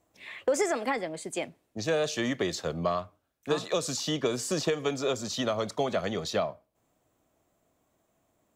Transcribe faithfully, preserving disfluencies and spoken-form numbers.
老师怎么看整个事件？你现在在学于北辰吗？那二十七个四千分之二十七，然后跟我讲很有效。